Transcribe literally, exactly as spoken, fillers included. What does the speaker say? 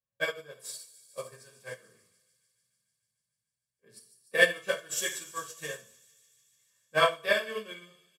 evidence of his integrity. It's Daniel chapter six and verse ten. Now Daniel knew